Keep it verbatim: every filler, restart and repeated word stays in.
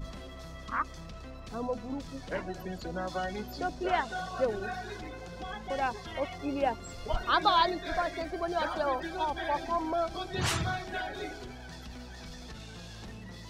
Ọmọ burúkú. Everything's in our vanity. So clear. Ṣé o? Kódà ó clear. Àbá wa ní kíkọ́ ṣe tí mo ní ọ̀ṣẹ́ o. Ọ̀pọ̀ kan mọ́.